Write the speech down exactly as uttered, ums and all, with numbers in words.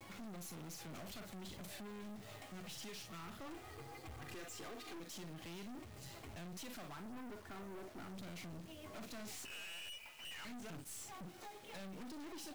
was soll das für ein Auftrag für mich erfüllen? Dann habe ich Tiersprache, erklärt sich auch, ich kann mit Tieren reden. Ähm, Tierverwandlung, das kam im letzten Abenteuer schon öfters. Einsatz. Ähm, und dann habe ich